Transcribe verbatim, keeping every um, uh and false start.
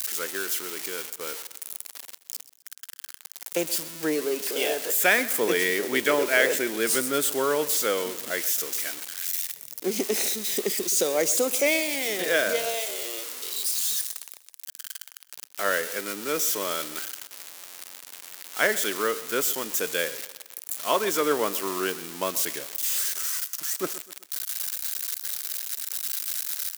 because I hear it's really good, but... It's really good. Yeah. Thankfully, really, we don't really actually live in this world, so I still can. So I still can. Yeah. Yay. All right, and then this one, I actually wrote this one today. All these other ones were written months ago.